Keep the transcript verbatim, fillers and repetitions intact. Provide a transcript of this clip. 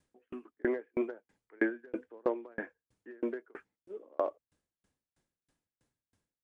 kengesinde Prezident Soranbay yerinde